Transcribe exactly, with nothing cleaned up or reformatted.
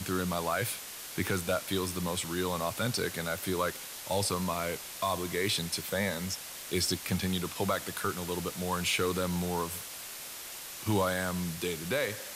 through in my life, because that feels the most real and authentic. And I feel like also my obligation to fans is to continue to pull back the curtain a little bit more and show them more of who I am day to day.